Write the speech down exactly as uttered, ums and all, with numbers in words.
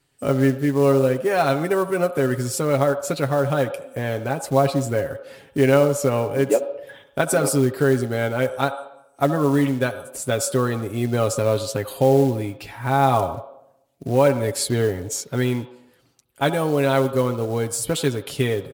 I mean, people are like, yeah, we've never been up there because it's so hard, such a hard hike. And that's why she's there, you know? So it's, yep. that's absolutely crazy, man. I, I, I remember reading that, that story in the email stuff. I was just like, holy cow, what an experience. I mean, I know when I would go in the woods, especially as a kid,